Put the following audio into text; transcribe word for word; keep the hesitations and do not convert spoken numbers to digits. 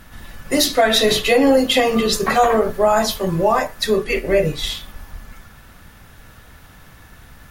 This process generally changes the color of rice from white to a bit reddish.